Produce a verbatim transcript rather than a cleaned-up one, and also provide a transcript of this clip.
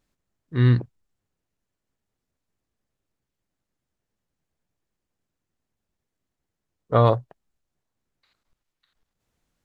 امم. اه.